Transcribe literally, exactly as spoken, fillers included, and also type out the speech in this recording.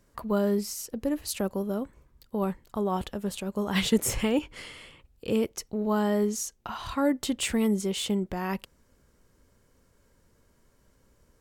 Was a bit of a struggle though, or a lot of a struggle, I should say. It was hard to transition back